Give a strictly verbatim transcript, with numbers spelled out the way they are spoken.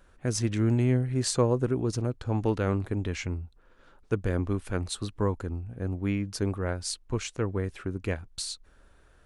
As he drew near, he saw that it was in a tumble-down condition. The bamboo fence was broken, and weeds and grass pushed their way through the gaps.